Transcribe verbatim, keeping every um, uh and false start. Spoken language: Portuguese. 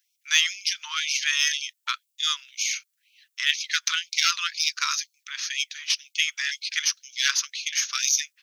Nenhum de nós vê ele há anos. Ele fica trancado naquela casa com o prefeito, a gente não tem ideia do que, que eles conversam, o que, que eles fazem